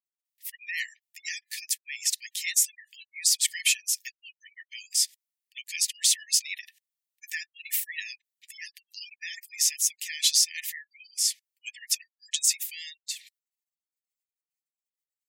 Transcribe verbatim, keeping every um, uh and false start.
From there, the app cuts waste by canceling your unused subscriptions and lowering your bills. No customer service needed. With that money freed up, the app will automatically set some cash aside for your goals, whether it's an emergency fund,